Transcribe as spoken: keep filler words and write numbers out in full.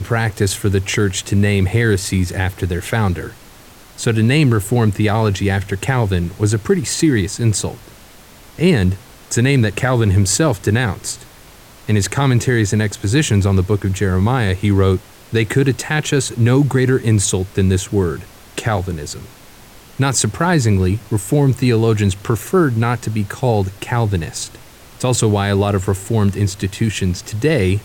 practice for the church to name heresies after their founder. So to name Reformed theology after Calvin was a pretty serious insult. And it's a name that Calvin himself denounced. In his commentaries and expositions on the book of Jeremiah, he wrote, "They could attach us no greater insult than this word, Calvinism." Not surprisingly, Reformed theologians preferred not to be called Calvinist. It's also why a lot of Reformed institutions today